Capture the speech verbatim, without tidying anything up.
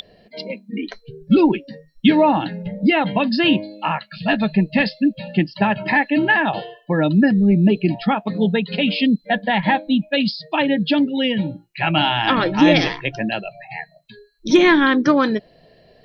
technique. Louie, you're on. Yeah, Bugsy, our clever contestant can start packing now for a memory-making tropical vacation at the Happy Face Spider Jungle Inn. Come on, oh, yeah. Time to pick another panel. Yeah, I'm going to...